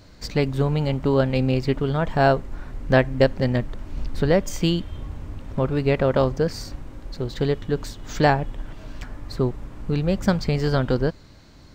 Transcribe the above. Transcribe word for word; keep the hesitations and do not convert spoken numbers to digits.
It's like zooming into an image, it will not have that depth in it. So let's see what we get out of this. So still it looks flat, so we'll make some changes onto this.